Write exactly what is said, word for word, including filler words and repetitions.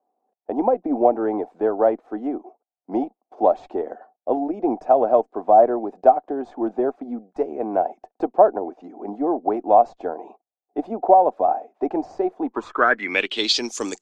And you might be wondering if they're right for you. Meet PlushCare, a leading telehealth provider with doctors who are there for you day and night to partner with you in your weight loss journey. If you qualify, they can safely prescribe you medication from the